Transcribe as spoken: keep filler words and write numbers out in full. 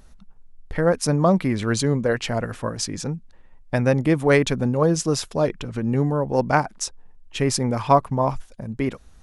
Parrots and monkeys resume their chatter for a season, and then give way to the noiseless flight of innumerable bats, chasing the hawk moth and beetle.